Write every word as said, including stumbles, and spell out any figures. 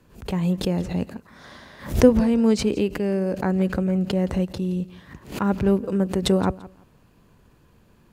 क्या ही किया जाएगा। तो भाई मुझे एक आदमी कमेंट किया था कि आप लोग मतलब जो आप